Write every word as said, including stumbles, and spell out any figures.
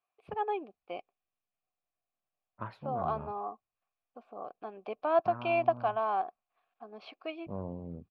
椅子がないんだって。あ、そうそう、なんだ。あの、そうそう、あのデパート系だかあら、あの祝日、あ、うん。